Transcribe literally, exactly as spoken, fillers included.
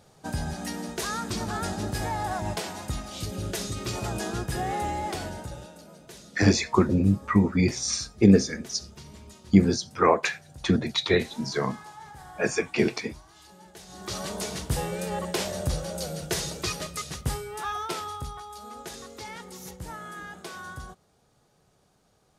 As he couldn't prove his innocence, he was brought to the detention zone as a guilty.